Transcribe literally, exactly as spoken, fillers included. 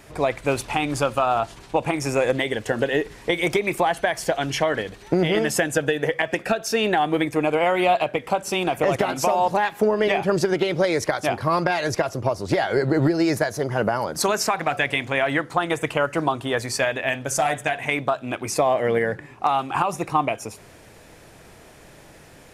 like those pangs of, uh, well, pangs is a negative term, but it, it, it gave me flashbacks to Uncharted mm-hmm. in the sense of the, the epic cutscene. Now I'm moving through another area, epic cutscene. I feel it's like I'm involved. It's got some platforming yeah. in terms of the gameplay. It's got some yeah. combat. It's got some puzzles. Yeah, it, it really is that same kind of balance. So let's talk about that gameplay. Uh, you're playing as the character Monkey, as you said, and besides that hey button that we saw earlier, um, how's the combat system?